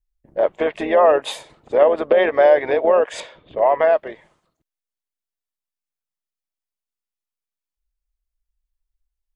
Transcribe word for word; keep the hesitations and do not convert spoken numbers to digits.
at fifty yards. So that was a Betamax, and it works, so I'm happy.